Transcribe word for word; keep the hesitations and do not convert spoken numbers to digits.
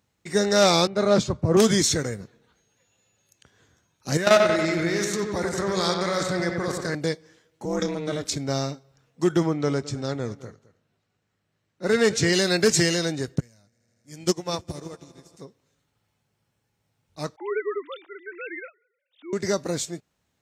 ఏకంగా ఆంధ్ర రాష్ట్ర పరువు తీశాడు ఆయన. అయ్యా ఈ రేసు పరిశ్రమలు ఆంధ్ర రాష్ట్రంగా ఎప్పుడు వస్తాయంటే కోడి ముందలు వచ్చిందా గుడ్డు ముందలు వచ్చిందా అని అడుగుతాడు. అరే నేను చేయలేనంటే చేయలేనని చెప్పాయా, ఎందుకు మా పరువు అటు తీస్తావు? ఆ కోడి గుడ్డు సూటిగా ప్రశ్న